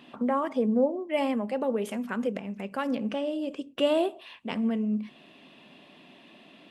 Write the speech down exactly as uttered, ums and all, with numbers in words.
Đó thì muốn ra một cái bao bì sản phẩm thì bạn phải có những cái thiết kế đặng mình